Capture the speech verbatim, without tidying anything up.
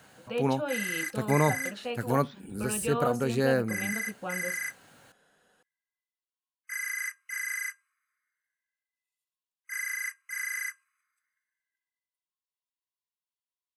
De tak, ono, hecho, y tak, todo ono, está tak perfecto, ono pero zase je yo pravda, siempre že recomiendo que cuando